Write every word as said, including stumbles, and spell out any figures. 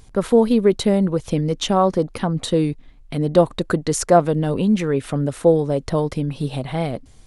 Before he returned with him, the child had come to, and the doctor could discover no injury from the fall they told him he had had.